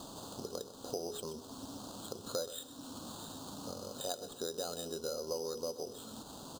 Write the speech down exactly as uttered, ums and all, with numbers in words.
We'd like to pull some, some fresh uh, atmosphere down into the lower levels.